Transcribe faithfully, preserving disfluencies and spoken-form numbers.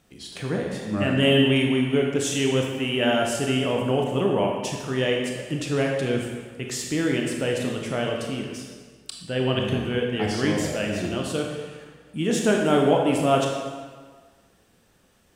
Correct. Right. And then we, we worked this year with the uh, city of North Little Rock to create interactive experience based on the Trail of Tears. They want to convert their I green space, yeah. you know. So you just don't know what these large